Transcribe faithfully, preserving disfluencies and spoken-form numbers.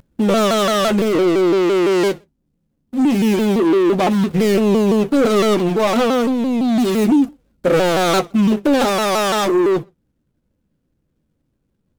นานีบำเพ็ญเพิ่มไว้ตราบกลาง